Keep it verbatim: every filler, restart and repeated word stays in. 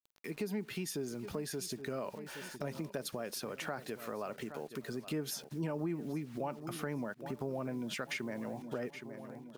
it gives me pieces and places to go. And I think that's why it's so attractive for a lot of people, because it gives, you know, we, we want a framework. People want an instruction manual, right?